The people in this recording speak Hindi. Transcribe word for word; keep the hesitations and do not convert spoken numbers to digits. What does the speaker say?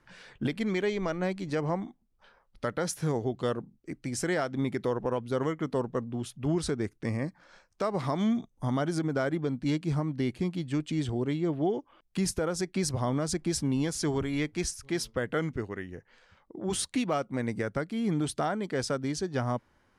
लेकिन मेरा ये मानना है कि जब हम तटस्थ होकर तीसरे आदमी के तौर पर, ऑब्जर्वर के तौर पर दूर से देखते हैं, तब हम हमारी जिम्मेदारी बनती है कि हम देखें कि जो चीज़ हो रही है वो किस तरह से, किस भावना से, किस नीयत से हो रही है, किस किस पैटर्न पे हो रही है। उसकी बात मैंने किया था कि हिंदुस्तान एक ऐसा देश है जहाँ